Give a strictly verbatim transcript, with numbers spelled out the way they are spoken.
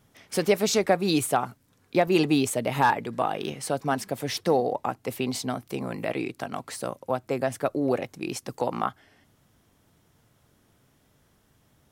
Så att jag försöker visa, jag vill visa det här Dubai så att man ska förstå att det finns någonting under ytan också och att det är ganska orättvist att komma